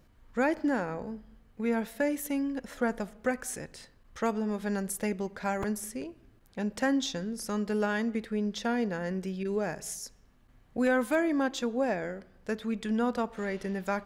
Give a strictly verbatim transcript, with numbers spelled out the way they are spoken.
Right now, we are facing a threat of Brexit, problem of an unstable currency, and tensions on the line between China and the U S. We are very much aware that we do not operate in a vacuum.